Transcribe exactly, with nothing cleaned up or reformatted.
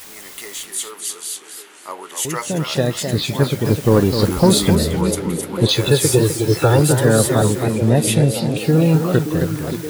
Communication Services uh, were Based on checks the certificate authority is supposed to make, the certificate is designed to verify that the connection is securely encrypted